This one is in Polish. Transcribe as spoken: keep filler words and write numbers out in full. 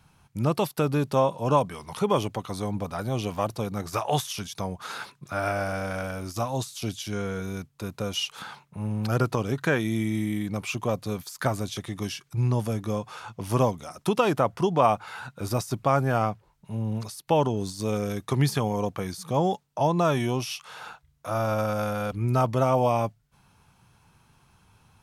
no to wtedy to robią. No chyba że pokazują badania, że warto jednak zaostrzyć tą, e, zaostrzyć e, te, też mm, retorykę i na przykład wskazać jakiegoś nowego wroga. Tutaj ta próba zasypania mm, sporu z Komisją Europejską, ona już e, nabrała